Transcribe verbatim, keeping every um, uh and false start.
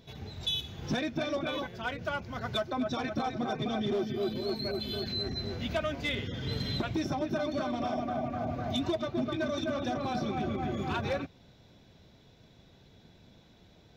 చరిత్రలో చారిత్రాత్మక ఘట్టం, చారిత్రాత్మక దినం ఈ రోజు. ఇక నుంచి ప్రతి సంవత్సరం కూడా మనం ఇంకొక పుట్టినరోజు జరపాల్సి ఉంది. అదే